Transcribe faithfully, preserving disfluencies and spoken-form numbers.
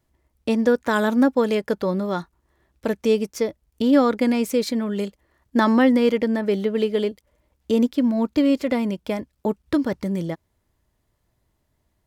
എന്തോ തളർന്ന പോലെയൊക്കെ തോന്നുവാ. പ്രത്യേകിച്ച് ഈ ഓർഗനൈസേഷനുള്ളിൽ നമ്മൾ നേരിടുന്ന വെല്ലുവിളികളിൽ എനിക്ക് മോട്ടിവേറ്റഡായി നിക്കാൻ ഒട്ടും പറ്റുന്നില്ല.